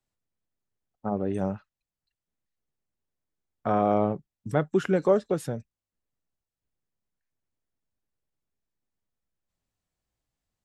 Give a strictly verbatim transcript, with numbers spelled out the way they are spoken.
हाँ भाई हाँ। आ, मैं पूछ लूँ एक और क्वेश्चन।